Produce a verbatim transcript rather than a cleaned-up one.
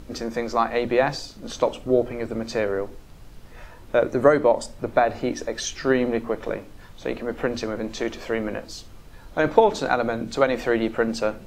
in things like A B S and stops warping of the material. Uh, the robots, the bed heats extremely quickly, so you can be printing within two to three minutes. An important element to any three D printer